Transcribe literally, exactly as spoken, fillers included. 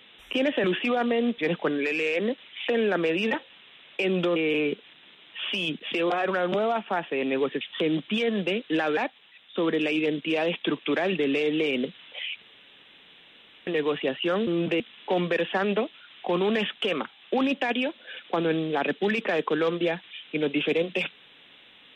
tienes exclusivamente con el L N en la medida en donde sí se va a dar una nueva fase de negociación. Se entiende la verdad sobre la identidad estructural del E L N. Negociación de conversando con un esquema unitario, cuando en la República de Colombia y en los diferentes